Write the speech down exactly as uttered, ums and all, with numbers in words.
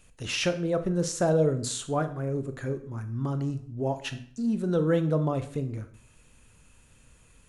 They shut me up in the cellar and swiped my overcoat, my money, watch, and even the ring on my finger.